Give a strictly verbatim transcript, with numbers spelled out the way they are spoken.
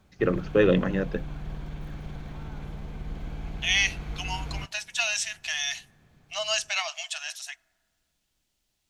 Ni siquiera las juega, imagínate. Eh, como, como te he escuchado decir que no, no esperabas mucho de estos.